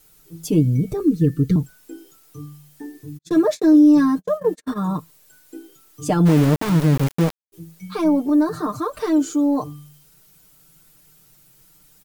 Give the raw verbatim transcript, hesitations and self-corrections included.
却一动也不动。什么声音啊，这么吵？小母牛抱怨地说，害我不能好好看书。